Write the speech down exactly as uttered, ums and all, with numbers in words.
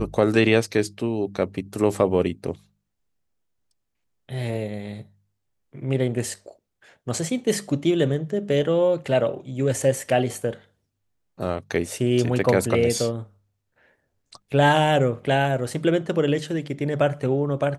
¿Cuál dirías que es tu capítulo favorito? Eh, Mira, indiscu- no sé si indiscutiblemente, pero claro, U S S Callister. Ah, ok, Sí, sí muy te quedas con eso. completo. Claro, claro. Simplemente por el hecho de que tiene parte uno, parte